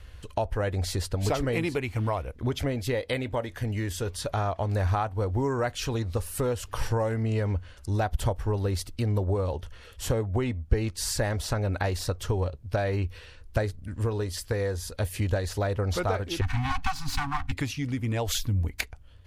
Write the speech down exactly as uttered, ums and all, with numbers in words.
operating system. Which so means, anybody can write it? Which means, yeah, anybody can use it uh, on their hardware. We were actually the first Chromium laptop released in the world. So we beat Samsung and Acer to it. They they released theirs a few days later and but started that, shipping. That doesn't sound right because you live in Elsternwick.